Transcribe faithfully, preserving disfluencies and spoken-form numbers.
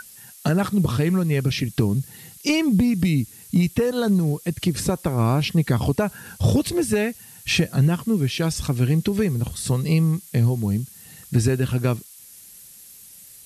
אנחנו בחיים לא נהיה בשלטון, אם ביבי ייתן לנו את כבשת הרעש, ניקח אותה, חוץ מזה שאנחנו וש"ס חברים טובים, אנחנו שונאים הומואים, וזה דרך אגב,